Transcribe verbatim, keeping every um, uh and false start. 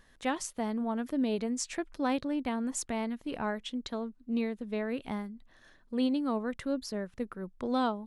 Just then one of the maidens tripped lightly down the span of the arch until near the very end, leaning over to observe the group below.